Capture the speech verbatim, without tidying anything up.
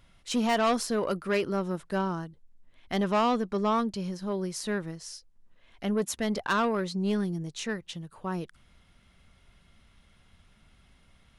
She had also a great love of God, and of all that belonged to his holy service, and would spend hours kneeling in the church in a quiet.